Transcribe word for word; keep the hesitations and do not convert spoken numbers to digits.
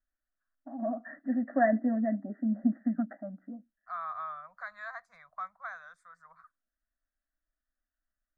哦，就是突然进入像迪士尼这种感觉。嗯嗯，我感觉还挺欢快的，说实话。